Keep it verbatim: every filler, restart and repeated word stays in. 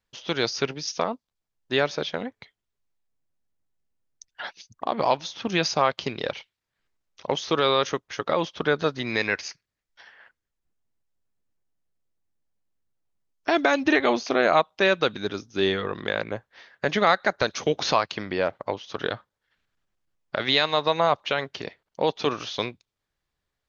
Avusturya, Sırbistan. Diğer seçenek. Abi Avusturya sakin yer. Avusturya'da çok bir şey yok. Avusturya'da dinlenirsin. Ha, ben direkt Avusturya'ya atlayabiliriz diyorum yani. Yani çünkü hakikaten çok sakin bir yer Avusturya. Ya Viyana'da ne yapacaksın ki? Oturursun.